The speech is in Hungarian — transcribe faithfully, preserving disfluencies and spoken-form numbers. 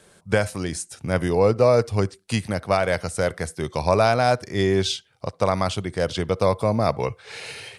Deathlist nevű oldalt, hogy kiknek várják a szerkesztők a halálát, és a talán második Erzsébet alkalmából.